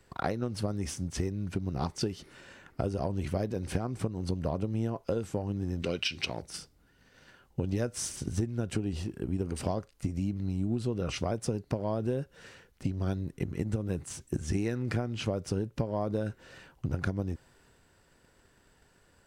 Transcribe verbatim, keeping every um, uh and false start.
einundzwanzigsten zehnten fünfundachtzig, also auch nicht weit entfernt von unserem Datum hier, elf Wochen in den deutschen Charts. Und jetzt sind natürlich wieder gefragt die lieben User der Schweizer Hitparade, die man im Internet sehen kann, Schweizer Hitparade, und dann kann man